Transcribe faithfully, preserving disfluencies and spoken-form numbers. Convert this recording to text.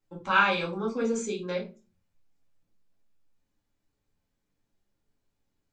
O pai, alguma coisa assim, né?